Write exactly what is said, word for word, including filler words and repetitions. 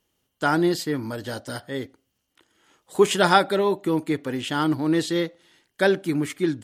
تانے سے مر جاتا ہے۔ خوش رہا کرو کیونکہ پریشان ہونے سے کل کی مشکل